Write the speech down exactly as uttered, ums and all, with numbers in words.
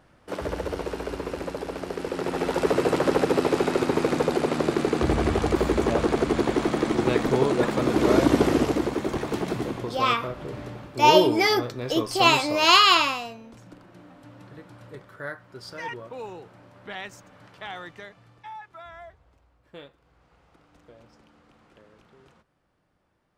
Isn't that cool? Is that fun to drive? Yeah. They Whoa, look, nice it can't land. It, it cracked the sidewalk. Cool. Best character ever. Best.